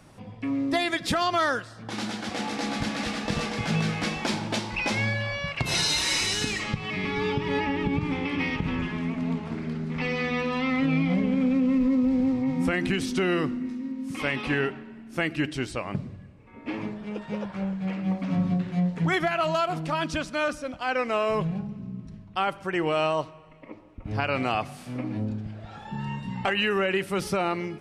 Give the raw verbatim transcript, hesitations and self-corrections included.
David Chalmers. Thank you, Stu. Thank you. Thank you, Tucson. We've had a lot of consciousness, and I don't know, I've pretty well had enough. Are you ready for some